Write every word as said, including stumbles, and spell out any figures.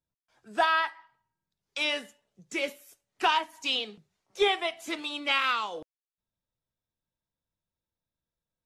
That is disgusting. Give it to me now.